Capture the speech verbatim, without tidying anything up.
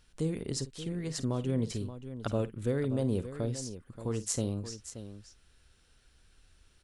There is a curious modernity about very many of Christ's recorded sayings.